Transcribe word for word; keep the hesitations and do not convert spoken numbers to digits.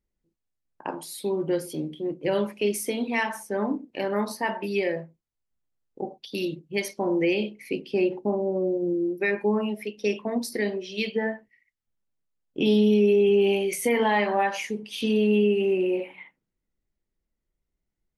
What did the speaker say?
absurdo, assim, que eu fiquei sem reação, eu não sabia o que responder, fiquei com vergonha, fiquei constrangida e sei lá, eu acho que